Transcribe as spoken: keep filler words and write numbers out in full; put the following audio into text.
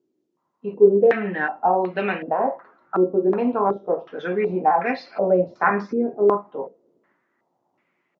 I condemna el demandat al pagament de les costes originades a la instància elector.